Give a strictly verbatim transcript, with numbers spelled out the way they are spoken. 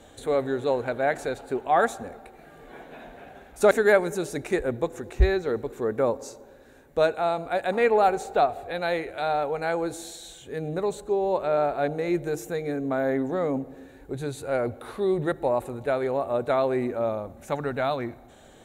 twelve years old have access to arsenic. So I figured out whether this was a, kid, a book for kids or a book for adults. But um, I, I made a lot of stuff. And I, uh, when I was in middle school, uh, I made this thing in my room, which is a crude ripoff of the Dali, uh, Dali uh, Salvador Dali